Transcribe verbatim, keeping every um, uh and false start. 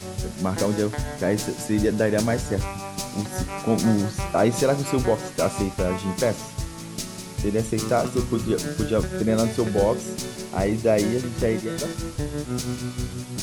Marcar um dia. Aí seria, daria mais certo. O, o, aí será que o seu box aceita Gym Pass? Se ele aceitar, você podia, podia treinar no seu box. Aí daí a gente já iria.